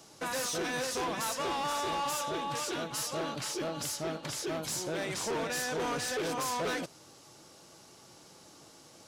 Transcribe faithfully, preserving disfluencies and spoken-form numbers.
عشق و هوا ای خونه باشه